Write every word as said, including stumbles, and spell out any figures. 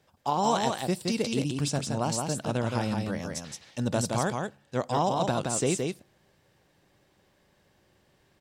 All, all at fifty to eighty percent less than other high-end brands. brands. And the best, and the best part? part? They're, they're all about, about safe, safe